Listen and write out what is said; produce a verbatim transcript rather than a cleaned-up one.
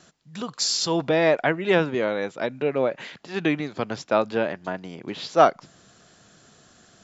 Looks so bad. I really have to be honest. I don't know why. They're just doing it for nostalgia and money, which sucks.